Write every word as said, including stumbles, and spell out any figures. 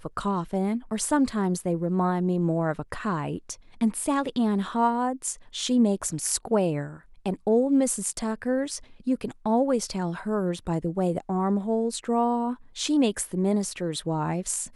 for coughing, or sometimes they remind me more of a kite. And Sally Ann Hod's, she makes 'em square. And old Missus Tucker's, you can always tell hers by the way the armholes draw. She makes the minister's wife's.